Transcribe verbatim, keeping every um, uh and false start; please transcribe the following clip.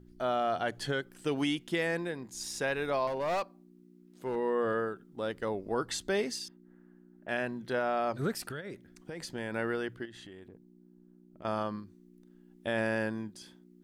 uh, I took the weekend and set it all up for like a workspace. And uh, it looks great. Thanks, man. I really appreciate it. Um, and